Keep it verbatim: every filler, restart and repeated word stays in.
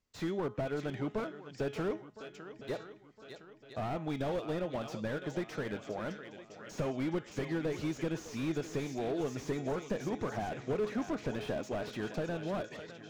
two are better than Hooper? Is that true? Is that true? Yep. yep. Um, we know Atlanta wants him there because they traded for him. So we would figure that he's going to see the same role and the same work that Hooper had. What did Hooper finish as last year? Tight end what?